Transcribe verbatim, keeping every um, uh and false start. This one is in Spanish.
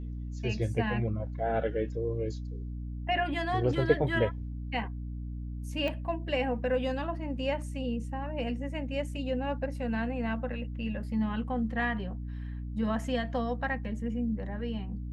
y se siente como exacto. una carga y todo esto. Pero yo Es no, yo bastante no, yo no, complejo. ya, sí es complejo, pero yo no lo sentía así, ¿sabes? Él se sentía así, yo no lo presionaba ni nada por el estilo, sino al contrario, yo hacía todo para que él se sintiera bien.